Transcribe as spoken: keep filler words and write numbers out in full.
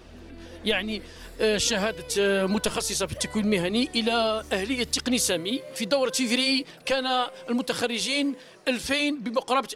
يعني شهادة متخصصة في التكوين المهني إلى أهلية تقني سامي. في دورة فيفري كان المتخرجين ألفين بقرابة